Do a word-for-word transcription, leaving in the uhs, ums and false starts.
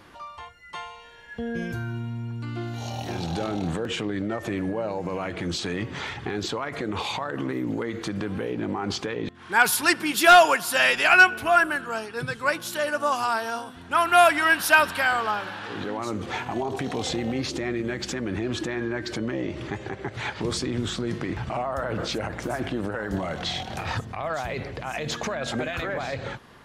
Has done virtually nothing well that I can see, and so I can hardly wait to debate him on stage. Now, Sleepy Joe would say the unemployment rate in the great state of Ohio. No, no, you're in South Carolina. I want, to, I want people to see me standing next to him and him standing next to me. We'll see who's sleepy. All right, Chuck, thank you very much. All right, uh, it's Chris, I mean, but anyway. Chris.